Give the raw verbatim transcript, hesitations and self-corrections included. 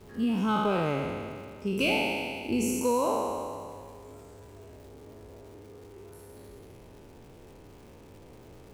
यहाँ पर है, ठीक है। इसको